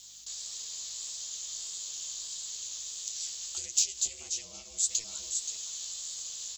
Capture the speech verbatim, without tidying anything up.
Включи Тима Белорусских.